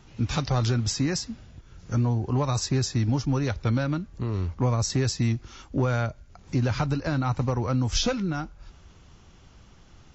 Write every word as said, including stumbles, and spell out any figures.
نتحدثوا على الجانب السياسي، أنه الوضع السياسي مش مريح تماما. م. الوضع السياسي وإلى حد الآن أعتبر أنه فشلنا